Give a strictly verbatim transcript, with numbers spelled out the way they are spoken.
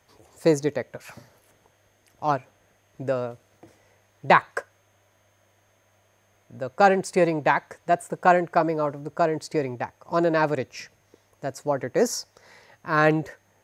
phase detector or the D A C, the current steering D A C, that is the current coming out of the current steering D A C on an average, that is what it is. And